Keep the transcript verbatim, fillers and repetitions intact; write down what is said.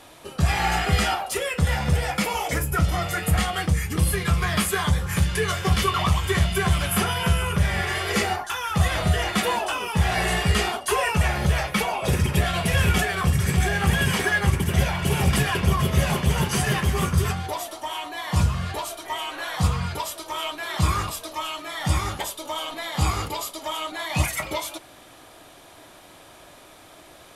It's the perfect timing. You see the man shining. Get up off the wall, get down and turn.